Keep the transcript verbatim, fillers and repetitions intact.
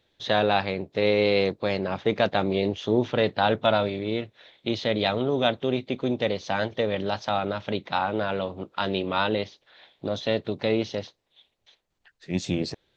O sea, la gente, pues en África también sufre tal para vivir y sería un lugar turístico interesante ver la sabana africana, los animales. No sé, ¿tú qué dices? Sí, sí,